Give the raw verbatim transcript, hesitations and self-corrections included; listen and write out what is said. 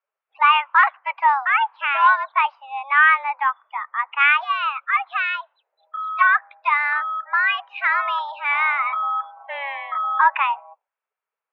Play hospital. Okay. You're the patient and I'm the doctor, okay? Yeah, okay. Doctor, my tummy hurts. Hmm, okay.